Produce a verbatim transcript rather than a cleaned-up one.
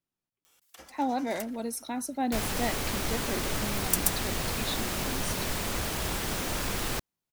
However, what is classified as debt can differ depending on the interpretation used.